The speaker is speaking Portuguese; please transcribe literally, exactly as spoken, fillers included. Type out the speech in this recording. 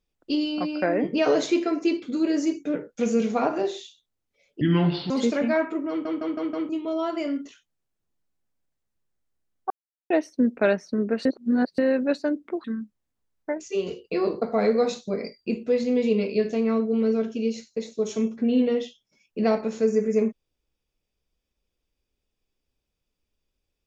e, okay. e elas ficam tipo duras e preservadas e não vão estragar porque não estão tão, tão, tão nenhuma lá dentro. Parece-me, parece-me bastante, bastante porra. Sim, eu, opá, eu gosto é. E depois imagina, eu tenho algumas orquídeas que as flores são pequeninas e dá para fazer, por exemplo,